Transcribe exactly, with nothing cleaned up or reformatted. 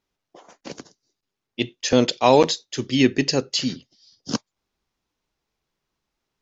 It turned out to be a bitter tea.